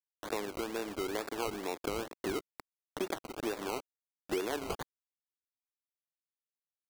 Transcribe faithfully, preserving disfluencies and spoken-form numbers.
dans le domaine de l'agroalimentaire et plus particulièrement de l'alimentation.